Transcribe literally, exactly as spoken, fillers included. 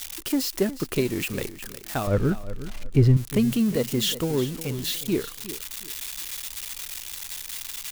Kiss deprecators make, however, is in thinking that his story ends here.